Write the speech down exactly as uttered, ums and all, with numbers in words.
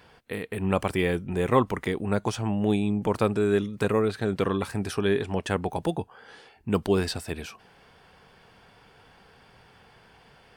eh, en una partida de, de rol, porque una cosa muy importante del terror es que en el terror la gente suele esmochar poco a poco. No puedes hacer eso.